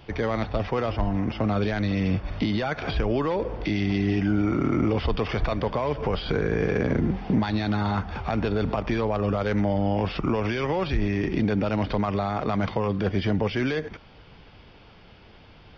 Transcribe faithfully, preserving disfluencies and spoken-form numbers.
que van a estar fuera son, son Adrián y, y Jack, seguro, y los otros que están tocados, pues eh, mañana antes del partido valoraremos los riesgos e intentaremos tomar la, la mejor decisión posible.